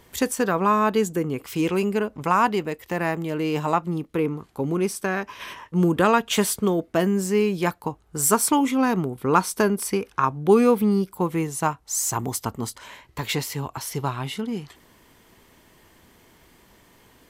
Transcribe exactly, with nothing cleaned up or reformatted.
Předseda vlády Zdeněk Fierlinger, vlády, ve které měli hlavní prim komunisté, mu dala čestnou penzi jako zasloužilému vlastenci a bojovníkovi za samostatnost. Takže si ho asi vážili.